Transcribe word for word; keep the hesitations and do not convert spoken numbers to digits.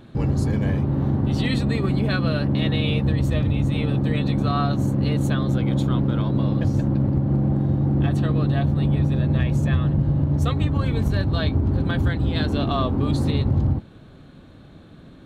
when it's N A? It's usually when you have a N A three seventy Z with a three inch exhaust, it sounds like a trumpet almost. That turbo definitely gives it a nice sound. Some people even said, like, because my friend, he has a uh, boosted